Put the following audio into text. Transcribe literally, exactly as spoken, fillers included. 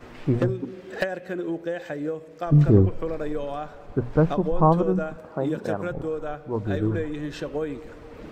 xeerkani uu qeexayo qaabka lagu xulanayo oo ah aqoontooda iyo khibradooda ay u leeyihiin shaqooyinka